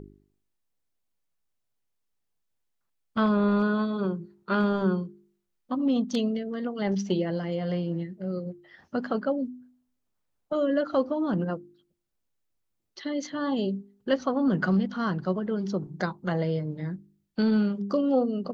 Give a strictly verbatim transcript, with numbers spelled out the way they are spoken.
อ่าอ่าก็มีจริงด้วยว่าโรงแรมสีอะไรอะไรอย่างเงี้ยเออแล้วเขาก็เออแล้วเขาก็เหมือนกับ ใช่ใช่แล้วเขาก็เหมือนเขาไม่ผ่านเขาก็โดนส่งกลับอะไรอย่างเงี้ยอืมก็งงก็